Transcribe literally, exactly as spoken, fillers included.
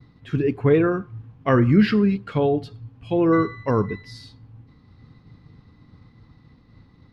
to the equator are usually called polar orbits.